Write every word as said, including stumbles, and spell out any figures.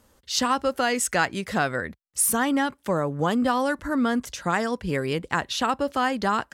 Shopify's got you covered. Sign up for a one dollar per month trial period at shopify dot